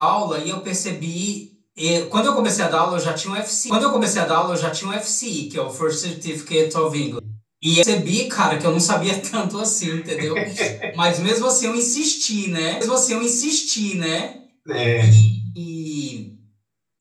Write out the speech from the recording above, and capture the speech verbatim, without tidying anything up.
aula e eu percebi... E quando eu comecei a dar aula, eu já tinha um F C I. Quando eu comecei a dar aula, eu já tinha um F C I, que é o First Certificate of English. E eu percebi, cara, que eu não sabia tanto assim, entendeu? Mas mesmo assim eu insisti, né? Mesmo assim eu insisti, né? É. E,